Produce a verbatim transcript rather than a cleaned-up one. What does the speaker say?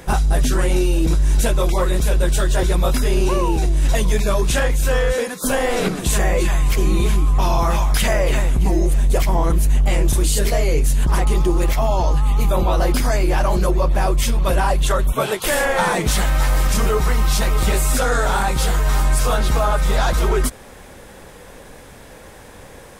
A dream, to the word and to the church I am a fiend. And you know Jake said the same. J E R K. Move your arms and twist your legs. I can do it all, even while I pray. I don't know about you, but I jerk for the K. I jerk, do the recheck, yes sir. I jerk, SpongeBob, yeah I do it.